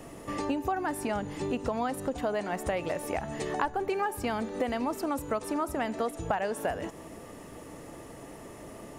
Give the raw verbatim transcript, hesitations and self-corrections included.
información y cómo escuchó de nuestra iglesia. A continuación, tenemos unos próximos eventos para ustedes.